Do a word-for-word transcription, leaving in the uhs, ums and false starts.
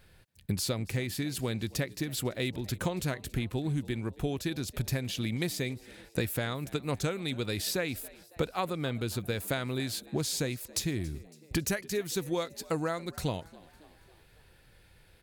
In some cases, when detectives were able to contact people who'd been reported as potentially missing, they found that not only were they safe, but other members of their families were safe too. Detectives have worked around the clock